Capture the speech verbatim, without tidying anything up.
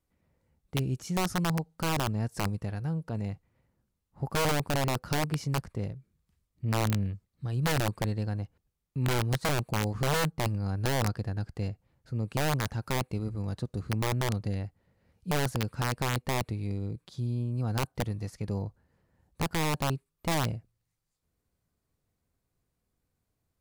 で、一度その北海道のやつを見たらなんかね、他のウクレレは買う気しなくて、うん。まあ今のウクレレがね、まあもちろんこう不満点がないわけではなくて、その弦が高いっていう部分はちょっと不満なので、今すぐ買い替えたいという気にはなってるんですけど、だからといって、